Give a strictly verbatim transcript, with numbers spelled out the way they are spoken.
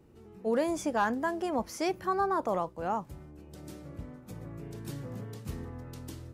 오랜 시간 당김없이 편안하더라고요.